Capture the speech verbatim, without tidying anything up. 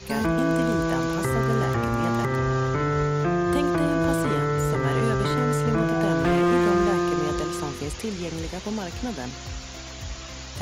Individanpassade läkemedel. Tänk dig en patient som är överkänslig mot ett ämne i de läkemedel som finns tillgängliga på marknaden.